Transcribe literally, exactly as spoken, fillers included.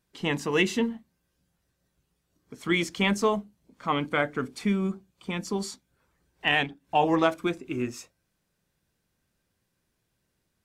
cancellation. The threes cancel, common factor of two cancels, and all we're left with is